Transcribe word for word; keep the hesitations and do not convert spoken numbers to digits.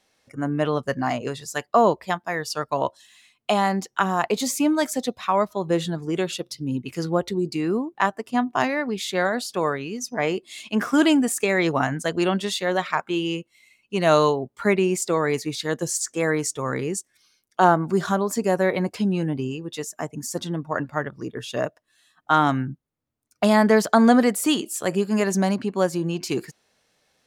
in the middle of the night. It was just like, oh, campfire circle. And uh, it just seemed like such a powerful vision of leadership to me, because what do we do at the campfire? We share our stories, right? Including the scary ones. Like, we don't just share the happy, you know, pretty stories. We share the scary stories. Um, we huddle together in a community, which is, I think, such an important part of leadership. Um, and there's unlimited seats. Like, you can get as many people as you need to.